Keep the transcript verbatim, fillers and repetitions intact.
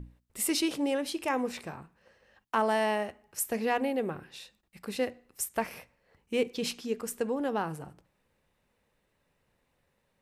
Ty jsi jejich nejlepší kámoška, ale vztah žádný nemáš. Jakože vztah je těžký jako s tebou navázat.